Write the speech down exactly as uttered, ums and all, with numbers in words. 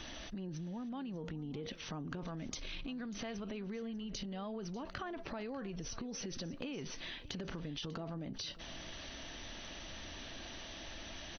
means more money will be needed from government. Ingram says what they really need to know is what kind of priority the school system is to the provincial government.